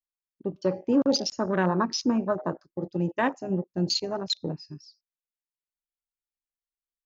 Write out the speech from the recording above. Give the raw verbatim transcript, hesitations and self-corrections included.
L'objectiu és assegurar la màxima igualtat d'oportunitats en l'obtenció de les places.